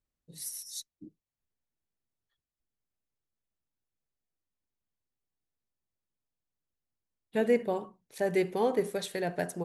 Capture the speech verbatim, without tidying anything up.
Ça dépend. Ça dépend. Des fois, je fais la pâte